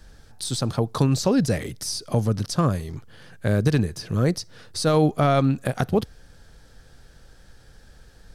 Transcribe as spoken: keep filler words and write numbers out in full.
to somehow consolidate over the time, uh, didn't it, right? So um, at what